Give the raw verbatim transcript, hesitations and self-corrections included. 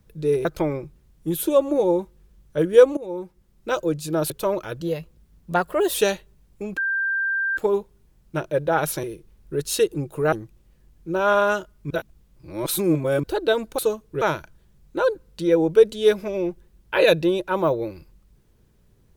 de atɔn nsuo mu o, awia mu o, na ogyina so tɔn adeɛ. Bakoro hwɛ mpo na ɛda ase rekye nkura na da wɔso mu tada mpo so a na deɛ wɔbɛdie ho ayɛ den ama wɔn.